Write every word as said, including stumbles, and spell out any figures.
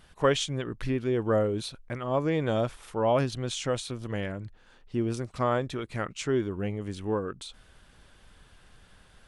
question that repeatedly arose, and oddly enough, for all his mistrust of the man, he was inclined to account true the ring of his words.